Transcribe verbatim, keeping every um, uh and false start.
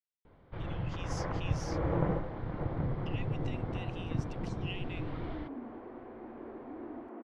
you know, he's, he's, I would think that he is declining